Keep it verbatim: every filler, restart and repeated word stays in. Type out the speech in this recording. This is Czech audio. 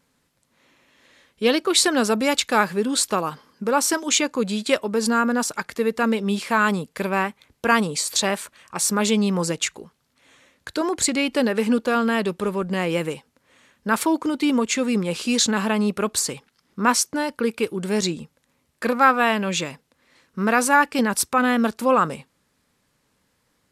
Jelikož jsem na zabíjačkách vyrůstala, byla jsem už jako dítě obeznámena s aktivitami míchání krve, praní střev a smažení mozečku. K tomu přidejte nevyhnutelné doprovodné jevy. Nafouknutý močový měchýř na hraní pro psy, mastné kliky u dveří, krvavé nože, mrazáky nacpané mrtvolami.